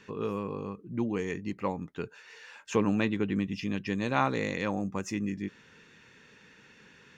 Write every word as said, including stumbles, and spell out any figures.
uhm, due di prompt. Sono un medico di medicina generale e ho un paziente di